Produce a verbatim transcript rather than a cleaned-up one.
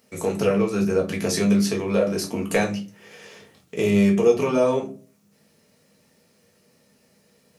encontrarlos desde la aplicación del celular de Skullcandy. Eh, por otro lado,